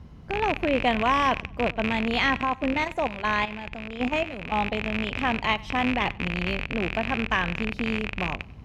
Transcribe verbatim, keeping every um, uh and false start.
ก็เราคุยกันว่ากดประมาณนี้อ่ะพอคุณแม่ส่งไลน์มาตรงนี้ให้หนูมองไปตรงนี้ทำแอคชั่นแบบนี้หนูก็ทำตามที่พี่บอก